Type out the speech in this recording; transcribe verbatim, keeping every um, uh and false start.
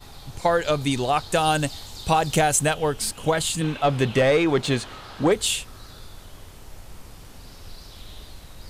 part of the Locked On Podcast Network's question of the day, which is which